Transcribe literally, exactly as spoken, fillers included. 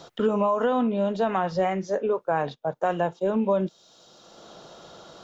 Promou reunions amb els ens locals per tal de fer un bon